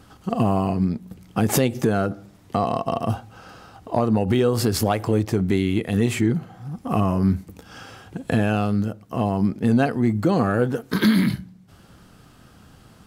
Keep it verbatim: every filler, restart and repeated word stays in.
Um, I think that uh, automobiles is likely to be an issue. Um, and um, in that regard,